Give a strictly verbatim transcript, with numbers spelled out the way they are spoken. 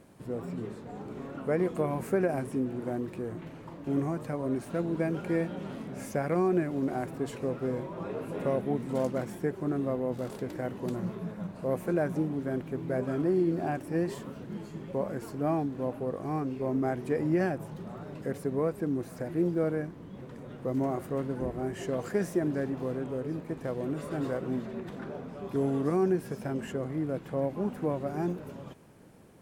ولی غافل از این بودن که اونها توانسته بودن که سران اون ارتش را به طاغوت وابسته کنن و وابسته تر کنن. غافل از این بودن که بدنه این ارتش با اسلام، با قرآن، با مرجعیت ارتباط مستقیم داره و ما افراد واقعا شاخصی هم در این باره داریم که توانستن در اون دوران ستمشاهی و طاغوت واقعا